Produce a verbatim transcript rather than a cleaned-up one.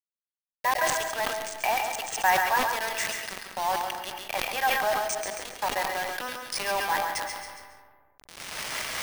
Number sequence X six five one zero three two four unique and date of birth is thirteenth November two zero one two.